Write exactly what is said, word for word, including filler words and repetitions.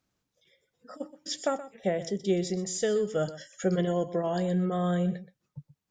The cup was fabricated using silver from an O'Brien mine.